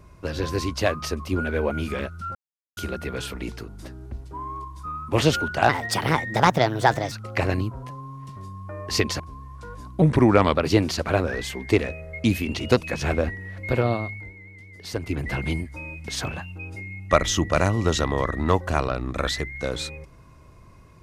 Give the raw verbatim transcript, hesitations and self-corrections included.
Les has desitjat sentir una veu amiga aquí a la teva solitud. Vols escoltar? Uh, xerrar, debatre amb nosaltres. Cada nit, sense... Un programa per gent separada, soltera i fins i tot casada, però sentimentalment sola. Per superar el desamor no calen receptes.